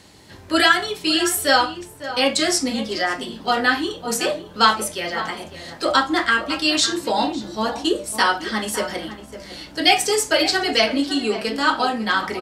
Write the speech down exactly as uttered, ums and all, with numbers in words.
पुरानी fees adjust नहीं की जाती और ना ही उसे वापस किया जाता है, तो अपना एप्लीकेशन फॉर्म बहुत ही सावधानी से भरें। तो नेक्स्ट इज परीक्षा में बैठने की योग्यता और नागरिक